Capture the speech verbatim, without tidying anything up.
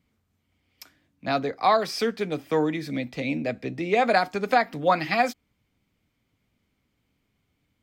Now, there are certain authorities who maintain that b'di'evet, after the fact, one has